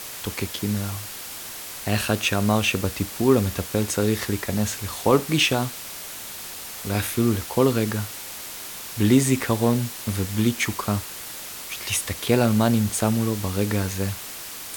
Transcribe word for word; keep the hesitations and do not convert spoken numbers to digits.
תוקקים אליו. היה אחד שאמר שבטיפול המטפל צריך להיכנס לכל פגישה, אולי אפילו לכל רגע, בלי זיכרון ובלי תשוקה. פשוט להסתכל על מה נמצא מולו ברגע הזה.